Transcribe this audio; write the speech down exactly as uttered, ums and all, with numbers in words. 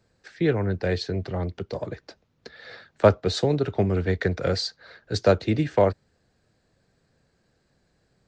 vierhonderdduisend rand betaal het. Wat besonder kommerwekkend is, is dat hierdie vaartuig